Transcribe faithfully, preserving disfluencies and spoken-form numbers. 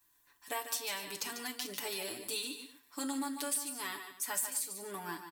राथिया बिथांनो खिन्थायो दि हनुमन्त सिंहआ सासे सुबुं नङा